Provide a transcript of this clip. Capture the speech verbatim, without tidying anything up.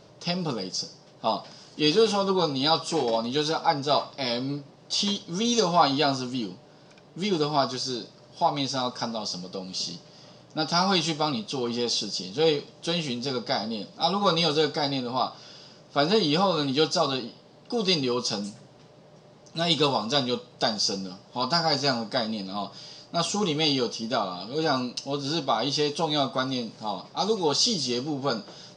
template 啊，也就是说，如果你要做哦，你就是按照 M T V 的话，一样是 view，view 的话就是画面上要看到什么东西，那它会去帮你做一些事情，所以遵循这个概念啊。如果你有这个概念的话，反正以后呢，你就照着固定流程，那一个网站就诞生了，好，大概这样的概念啊。那书里面也有提到啦，我想我只是把一些重要的观念啊啊，如果细节部分